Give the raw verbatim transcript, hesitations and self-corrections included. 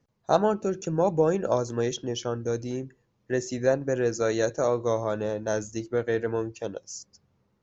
همانطور که ما با این آزمایش نشان دادیم، رسیدن به رضایت آگاهانه نزدیک به غیرممکن است.